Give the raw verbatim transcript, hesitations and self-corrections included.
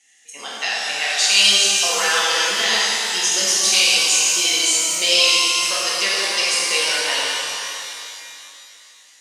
anything like that. They have chains around their neck. These links and chains is made from the different things that they learn how to do.